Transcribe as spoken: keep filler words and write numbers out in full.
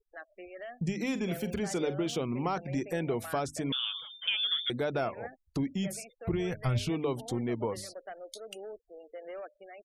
The Eid al-Fitr celebration marked the end of fasting, gather to eat, pray, and show love to neighbors.